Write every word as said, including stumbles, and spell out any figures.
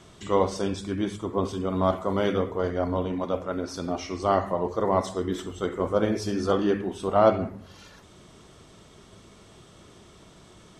Senjski biskup, monsignor Marko Mejdo, kojega molimo da prenese našu zahvalu Hrvatskoj biskupskoj konferenciji za lijepu suradnju.